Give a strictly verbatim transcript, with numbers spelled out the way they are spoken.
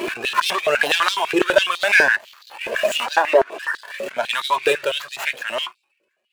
Con el que ya hablamos, Julio, ¿qué tal? Muy buena. Imagino que contento, no satisfecho, ¿no?